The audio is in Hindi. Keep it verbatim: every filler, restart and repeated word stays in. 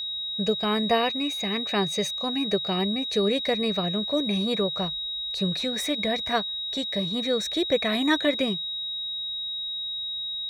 दुकानदार ने सैन फ्रांसिस्को में दुकान में चोरी करने वालों को नहीं रोका क्योंकि उसे डर था कि कहीं वे उसकी पिटाई न कर दें।